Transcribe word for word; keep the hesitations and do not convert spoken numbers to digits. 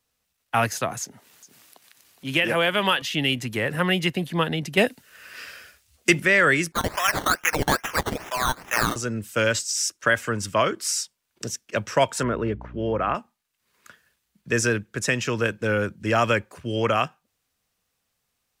Alex Dyson. You get yep. however much you need to get. How many do you think you might need to get? It varies. Thousand first preference votes. It's approximately a quarter. There's a potential that the the other quarter